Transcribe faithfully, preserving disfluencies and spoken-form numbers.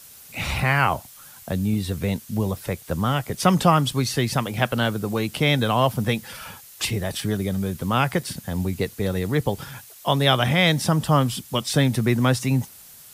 how a news event will affect the market. Sometimes we see something happen over the weekend and I often think, gee, that's really going to move the markets, and we get barely a ripple. On the other hand, sometimes what seem to be the most in-